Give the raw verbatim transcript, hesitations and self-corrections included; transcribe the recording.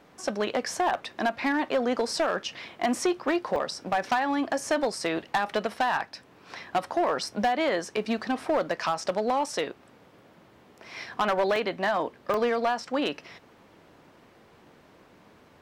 possibly accept an apparent illegal search and seek recourse by filing a civil suit after the fact. Of course, that is, if you can afford the cost of a lawsuit. On a related note, earlier last week,